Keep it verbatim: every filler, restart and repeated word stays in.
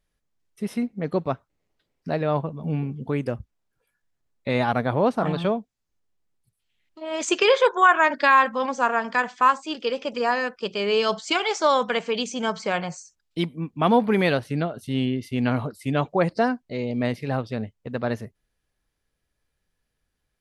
Sí, sí, me copa. Dale, vamos, un jueguito. Eh, ¿arrancas vos? ¿Arranco Bueno, yo? eh, si querés yo puedo arrancar, podemos arrancar fácil. ¿Querés que te haga, que te dé opciones o preferís sin opciones? Y mm, vamos primero, si no, si, si nos, si nos cuesta, eh, me decís las opciones. ¿Qué te parece?